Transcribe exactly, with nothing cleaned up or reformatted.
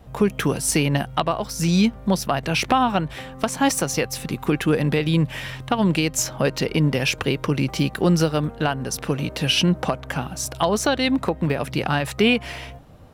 Kulturszene. Aber auch sie muss weiter sparen. Was heißt das jetzt für die Kultur in Berlin? Darum geht's heute in der Spreepolitik, unserem landespolitischen Podcast. Außerdem gucken wir auf die AfD.